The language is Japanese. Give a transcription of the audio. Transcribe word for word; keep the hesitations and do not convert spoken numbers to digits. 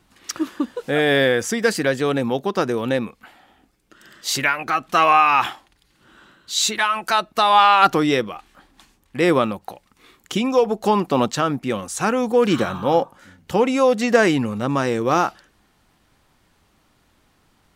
えー、吹田市ラジオネームおこたでおねむ。知らんかったわ知らんかったわといえば令和の子キングオブコントのチャンピオンサルゴリラのトリオ時代の名前は